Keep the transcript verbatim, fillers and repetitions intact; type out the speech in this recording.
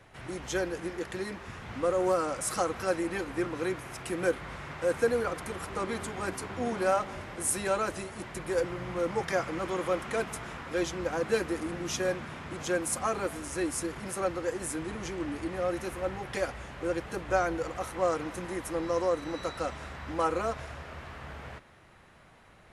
بيجان ديال الاقليم مروه سخار قاليني ديال المغرب تكمر ثانوي عبد الكريم الخطابي توغات اولى الزيارات موقع نادور فانتكات غيجن العدد المشان يجان سعرف زي انسان غيزن ديال وجهون اني غادي تفغ الموقع ولا غيتبع الاخبار من تنديتنا النظار المنطقه مره